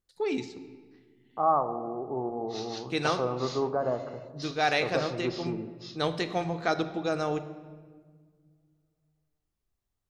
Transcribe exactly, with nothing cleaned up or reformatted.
com isso. Ah, o, o... que não, tá falando do Gareca. Do Gareca não ter, com, não ter convocado o Puga na última.